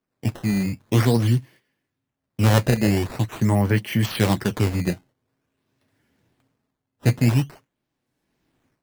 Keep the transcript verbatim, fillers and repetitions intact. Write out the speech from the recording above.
et qui, aujourd'hui, n'aura pas des sentiments vécus sur un plateau vide. Cette musique